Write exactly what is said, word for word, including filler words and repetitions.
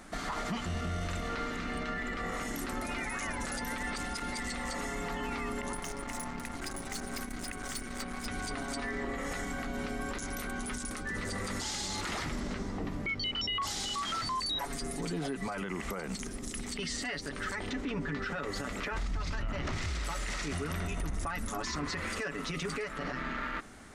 What is it, my little friend? He says the tractor beam controls are just up ahead, but we will need to bypass some security to get there.